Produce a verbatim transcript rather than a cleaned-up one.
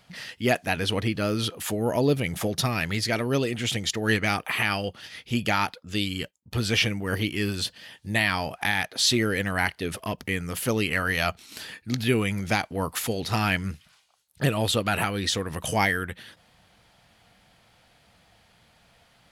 Yet that is what he does for a living full time. He's got a really interesting story about how he got the position where he is now at Sierra Interactive up in the Philly area, doing that work full time, and also about how he sort of acquired